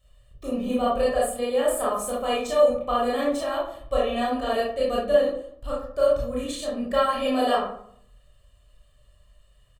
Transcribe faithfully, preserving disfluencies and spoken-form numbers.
तुम्ही वापरत असलेल्या साफसफाईच्या उत्पादनांच्या परिणामकारकतेबद्दल फक्त थोडी शंका आहे मला.